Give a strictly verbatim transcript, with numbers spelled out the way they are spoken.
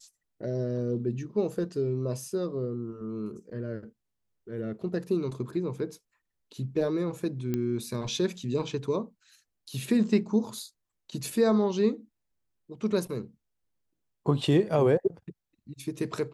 Euh, bah, du coup, en fait, euh, ma sœur, euh, elle a, elle a contacté une entreprise, en fait, qui permet, en fait, de... C'est un chef qui vient chez toi, qui fait tes courses, qui te fait à manger pour toute la semaine. Ok, ah ouais. Il te fait tes prep